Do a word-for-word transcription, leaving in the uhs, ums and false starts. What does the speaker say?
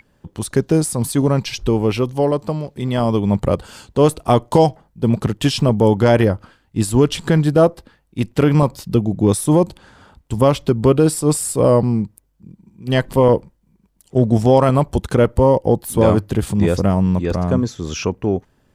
Пускайте, съм сигурен, че ще уважат волята му и няма да го направят. Тоест, ако Демократична България излъчи кандидат и тръгнат да го гласуват, това ще бъде с ам, някаква оговорена подкрепа от Слави да, Трифонов реално направена. И аз така мисля, защото